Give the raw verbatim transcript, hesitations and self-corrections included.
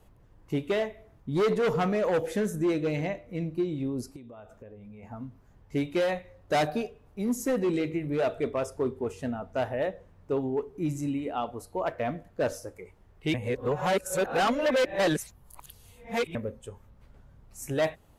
ठीक है, ये जो हमें ऑप्शंस दिए गए हैं इनके यूज की बात करेंगे हम, ठीक है, ताकि इनसे रिलेटेड भी आपके पास कोई क्वेश्चन आता है तो वो इजीली आप उसको अटेम्प्ट कर सके। ठीक है, तो हाई बच्चों, सिलेक्ट